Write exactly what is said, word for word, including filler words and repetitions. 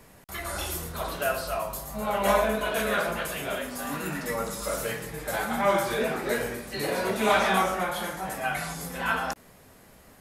Costed out salt. Oh, I don't, I don't know something. Mm, oh, it's quite big. Uh, how is it? Yeah. Would you like another glass of champagne? Yeah.